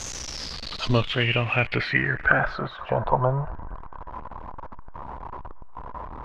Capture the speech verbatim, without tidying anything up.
I'm afraid I'll have to see your passes, gentlemen.